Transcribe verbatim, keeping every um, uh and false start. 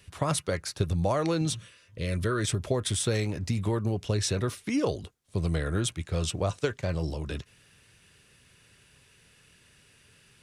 prospects to the Marlins, and various reports are saying Dee Gordon will play center field for the Mariners because, well, they're kind of loaded.